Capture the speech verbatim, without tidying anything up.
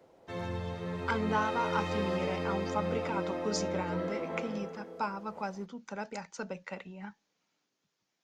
Andava a finire a un fabbricato così grande che gli tappava quasi tutta la piazza Beccaria.